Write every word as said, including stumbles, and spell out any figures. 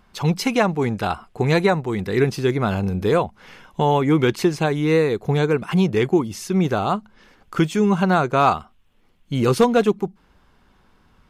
정책이 안 보인다, 공약이 안 보인다 이런 지적이 많았는데요. 어, 요 며칠 사이에 공약을 많이 내고 있습니다. 그중 하나가 이 여성가족부